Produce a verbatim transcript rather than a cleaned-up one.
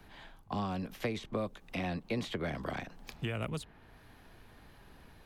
on Facebook and Instagram, Brian. Yeah, that was